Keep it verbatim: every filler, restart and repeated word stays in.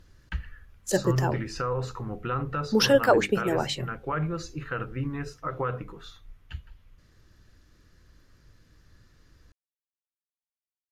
Zapytał. Muszelka uśmiechnęła się.